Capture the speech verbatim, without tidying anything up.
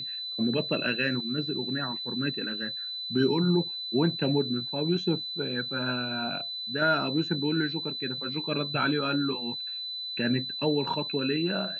كان مبطل اغاني ومنزل اغنيه عن حرميه الاغاني، بيقول له وانت مدمن. فابو يوسف فده ابو يوسف بيقول للجوكر كده، فالجوكر رد عليه وقال له كانت اول خطوه ليا